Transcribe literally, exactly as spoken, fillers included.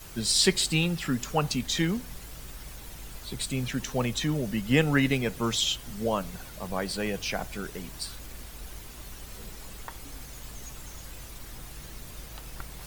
sixteen through twenty-two. sixteen through twenty-two. We'll begin reading at verse one of Isaiah chapter eight.